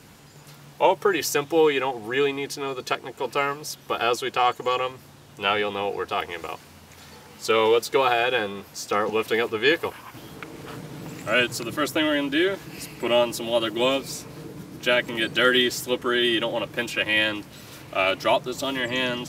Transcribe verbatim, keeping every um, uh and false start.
All pretty simple. You don't really need to know the technical terms, but as we talk about them, now you'll know what we're talking about. So let's go ahead and start lifting up the vehicle. Alright, so the first thing we're going to do is put on some leather gloves. Jack can get dirty, slippery, you don't want to pinch a hand. Uh, drop this on your hand,